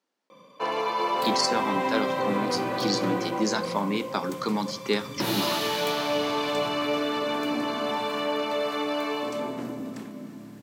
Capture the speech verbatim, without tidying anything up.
Ils se rendent alors compte qu'ils ont été désinformés par le commanditaire du gouvernement.